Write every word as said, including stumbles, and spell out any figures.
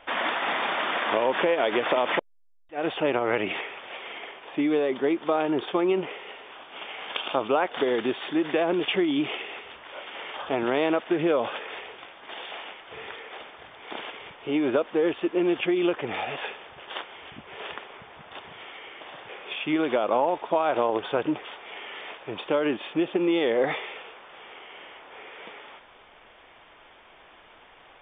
Okay, I guess I'll try out of sight already. See where that grapevine is swinging? A black bear just slid down the tree and ran up the hill. He was up there sitting in the tree looking at it. Sheila got all quiet all of a sudden and started sniffing the air.